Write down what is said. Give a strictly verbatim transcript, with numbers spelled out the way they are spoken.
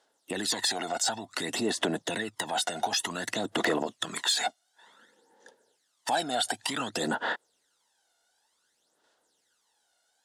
ja lisäksi olivat savukkeet hiestynyttä reittä vasten kostuneet käyttökelvottomiksi. Vaimeasti kiroten